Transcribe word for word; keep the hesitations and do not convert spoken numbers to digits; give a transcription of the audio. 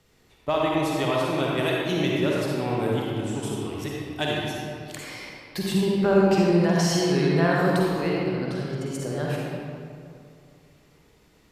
par des considérations d'intérêt immédiat, c'est ce que l'on indique de sources autorisées à l'Église. Toute une époque, une archive, une art retrouvée de notre unité historien.